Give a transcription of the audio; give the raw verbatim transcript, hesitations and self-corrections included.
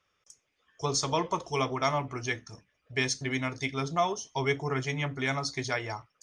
Qualsevol pot col·laborar en el projecte, bé escrivint articles nous o bé corregint i ampliant els que ja hi ha.